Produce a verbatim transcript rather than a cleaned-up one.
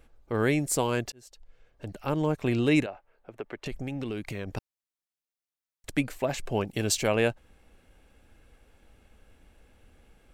marine scientist, and unlikely leader of the Protect Mingaloo campaign. Big flashpoint in Australia.